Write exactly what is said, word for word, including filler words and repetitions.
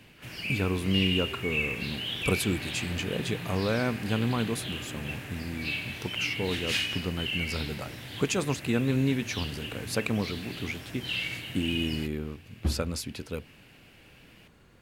Я розумію, як е, ну, працюють ті чи інші речі, але я не маю досвіду в цьому. І поки що я туди навіть не заглядаю. Хоча, знову ж таки, я ні, ні від чого не зарікаю. Всяке може бути в житті, і все на світі треба